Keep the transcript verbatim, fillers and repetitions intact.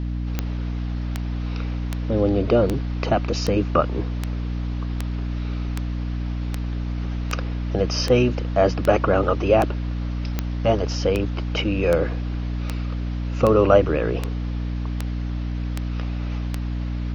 And when you're done, tap the save button. And it's saved as the background of the app, and it's saved to your photo library.